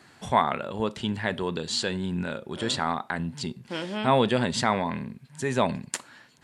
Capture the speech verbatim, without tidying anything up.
话了，或听太多的声音了，我就想要安静。嗯、然后我就很向往这种